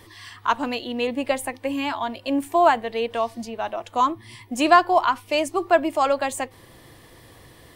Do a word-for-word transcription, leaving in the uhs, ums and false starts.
आप हमें ईमेल भी कर सकते हैं on info at the rate of जीवा डॉट कॉम। जीवा को आप फेसबुक पर भी फॉलो कर सकते हैं।